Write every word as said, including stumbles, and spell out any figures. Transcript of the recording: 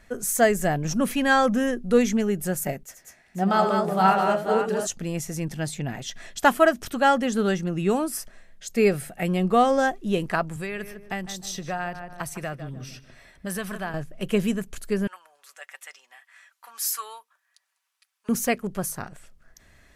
seis anos, no final de dois mil e dezassete. Na mala levava outras experiências internacionais. Está fora de Portugal desde dois mil e onze, esteve em Angola e em Cabo Verde antes de chegar à Cidade de Luz. Mas a verdade é que a vida de portuguesa no mundo da Catarina começou no século passado.